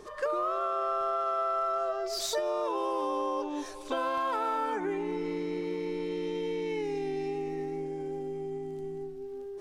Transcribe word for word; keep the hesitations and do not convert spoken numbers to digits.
gone so far in.